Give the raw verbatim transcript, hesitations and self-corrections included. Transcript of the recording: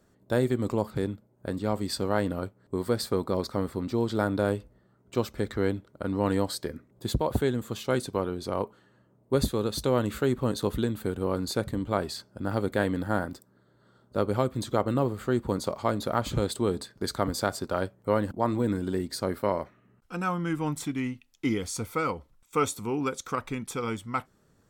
David McLaughlin and Yavi Serrano, with Westfield goals coming from George Landay, Josh Pickering and Ronnie Austin. Despite feeling frustrated by the result, Westfield are still only three points off Linfield, who are in second place, and they have a game in hand. They'll be hoping to grab another three points at home to Ashurst Wood this coming Saturday, who only have one win in the league so far. And now we move on to the E S F L. First of all, let's crack into those Mac...